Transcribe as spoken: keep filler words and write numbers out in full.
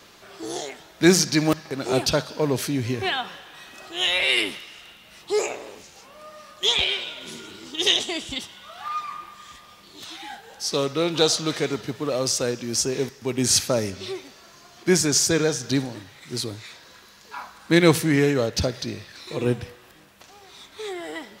This demon can attack all of you here. So don't just look at the people outside. You say everybody's fine. This is a serious demon, this one. Many of you here, you are attacked here already.